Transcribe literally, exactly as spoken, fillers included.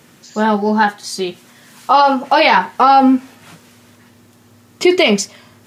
Well, we'll have to see. Um, oh yeah, um, two things.